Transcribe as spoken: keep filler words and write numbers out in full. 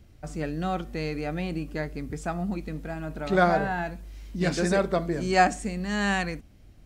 hacia el norte de América, que empezamos muy temprano a trabajar. Claro. Y a entonces, cenar también. Y a cenar.